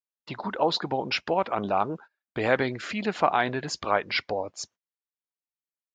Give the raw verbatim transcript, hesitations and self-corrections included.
Die gut ausgebauten Sportanlagen beherbergen viele Vereine des Breitensports.